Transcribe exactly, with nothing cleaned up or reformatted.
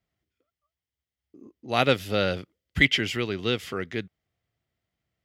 A lot of uh, preachers really live for a good